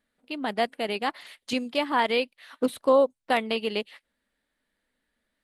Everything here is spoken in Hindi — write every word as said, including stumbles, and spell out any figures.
की मदद करेगा जिम के हर एक उसको करने के लिए।